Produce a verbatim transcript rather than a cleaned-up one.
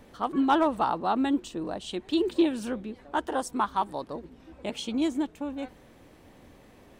Malowała, męczyła się, pięknie zrobił, a teraz macha wodą. Jak się nie zna człowiek,